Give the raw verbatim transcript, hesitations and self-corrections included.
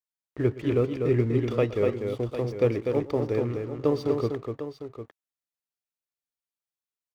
Le pilote et le mitrailleur sont installés en tandem dans un cockpit.